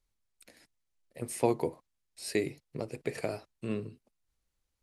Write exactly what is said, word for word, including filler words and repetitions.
En foco, sí, más despejada. Mm.